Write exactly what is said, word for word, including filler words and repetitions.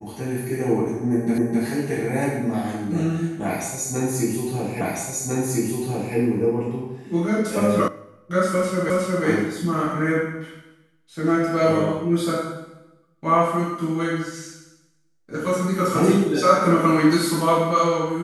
مختلف كده وإن أنت أنت دخلت الراب مع ال إمم. مع إحساس نانسي وصوتها الح مع إحساس نانسي وصوتها الحلو ده برضه وجات فترة آآ جات فترة فترة بقيت آه. أسمع راب، سمعت بقى آه. مروان موسى وعفروتو وويجز، الفترة دي كانت خطيرة ساعة ما كانوا بيدسوا بعض بقى و